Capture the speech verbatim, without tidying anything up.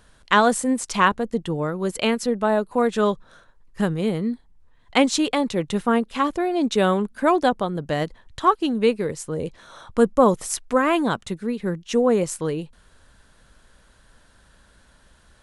Allison's tap at the door was answered by a cordial, "Come in," and she entered to find Catherine and Joan curled up on the bed, talking vigorously, but both sprang up to greet her joyously.